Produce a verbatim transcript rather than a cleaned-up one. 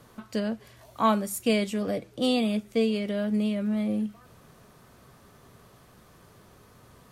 on the schedule at any theater near me.